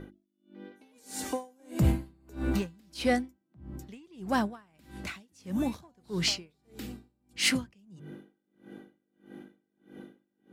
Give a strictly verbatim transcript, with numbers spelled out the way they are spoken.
演艺圈里里外外台前幕后的故事，说给你